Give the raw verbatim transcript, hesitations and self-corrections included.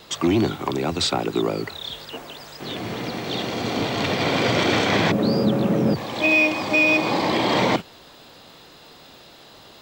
It's greener on the other side of the road.